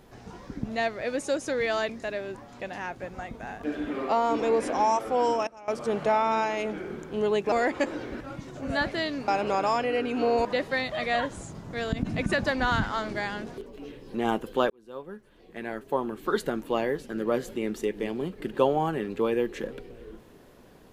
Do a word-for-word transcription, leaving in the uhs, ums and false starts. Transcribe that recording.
Never. It was so surreal. I didn't think that it was gonna happen like that. Um, it was awful. I thought I was gonna die. I'm really glad. Nothing. But I'm not on it anymore. Different, I guess. Really. Except I'm not on the ground. Now the flight was over, and our former first-time flyers and the rest of the M C A family could go on and enjoy their trip.